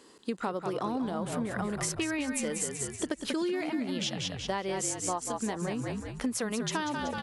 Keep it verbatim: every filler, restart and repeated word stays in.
You probably all know from your own experiences the peculiar amnesia, that is, loss of memory, concerning childhood.